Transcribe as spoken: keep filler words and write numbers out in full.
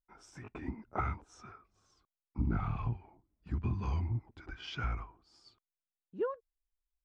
seeking answers. Now you belong to the shadows. You